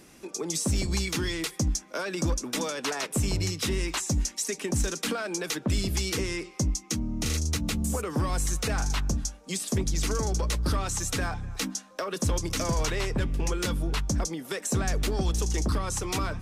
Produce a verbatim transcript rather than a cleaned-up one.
When you see we rave, early got the word like T D Jakes. Sticking to the plan, never deviate. What a Ross is that? Used to think he's real, but across is that. Elder told me, oh, they ain't up on my level. Had me vexed like, whoa, talking cross and mad.